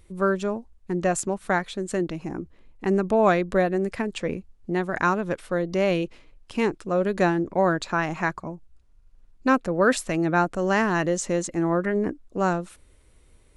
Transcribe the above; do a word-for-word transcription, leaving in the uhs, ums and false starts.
Virgil, and decimal fractions into him, and the boy, bred in the country, never out of it for a day, can't load a gun or tie a hackle. Not the worst thing about the lad is his inordinate love